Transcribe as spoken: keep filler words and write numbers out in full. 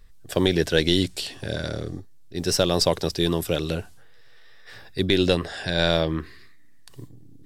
familjetragik. Eh, inte sällan saknas det ju någon förälder i bilden. Eh,